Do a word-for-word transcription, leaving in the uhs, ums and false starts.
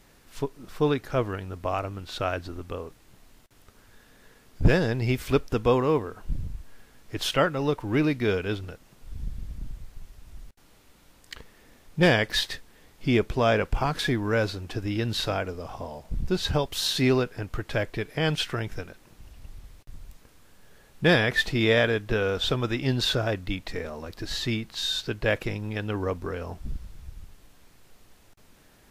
fu fully covering the bottom and sides of the boat. Then he flipped the boat over. It's starting to look really good, isn't it? Next, he applied epoxy resin to the inside of the hull. This helps seal it and protect it and strengthen it. Next, he added uh, some of the inside detail, like the seats, the decking, and the rub rail.